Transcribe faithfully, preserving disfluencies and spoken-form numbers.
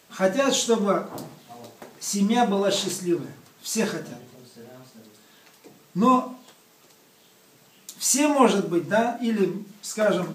Хотят, чтобы семья была счастливая. Все хотят. Но все, может быть, да, или, скажем,